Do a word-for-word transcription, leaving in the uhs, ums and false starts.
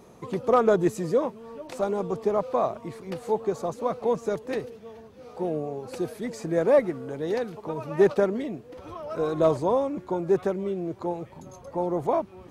et qui prend la décision, ça n'aboutira pas. Il faut que ça soit concerté, qu'on se fixe les règles réelles, qu'on détermine euh, la zone, qu'on détermine, qu'on qu'on revoie